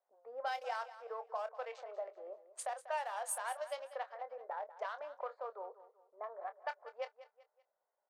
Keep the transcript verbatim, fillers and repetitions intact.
ದಿವಾಳಿ ಆಗ್ತಿರೋ ಕಾರ್ಪೊರೇಷನ್ಗಳಿಗೆ ಸರ್ಕಾರ ಸಾರ್ವಜನಿಕರ ಹಣದಿಂದ ಜಾಮೀನ್ ಕೊಡ್ಸೋದು ನಂಗ್ ರಕ್ತ ಕುದಿಯ